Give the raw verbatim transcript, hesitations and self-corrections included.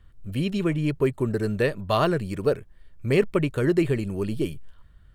வீதி வழியே போய்க் கொண்டிருந்த பாலர் இருவர் மேற்படி கழுதைகளின் ஒலியை.